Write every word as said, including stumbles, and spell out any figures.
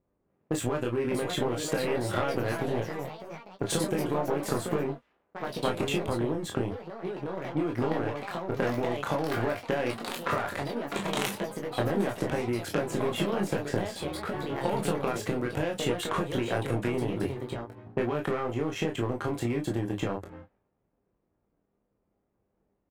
This weather really makes you want to stay in and hibernate, doesn't it? But some things won't wait till spring. Like a chip on your windscreen. You ignore it, but then one cold, wet day, crack. And then you have to pay the expensive insurance excess. Autoglass can repair chips quickly and conveniently. They work around your schedule and come to you to do the job.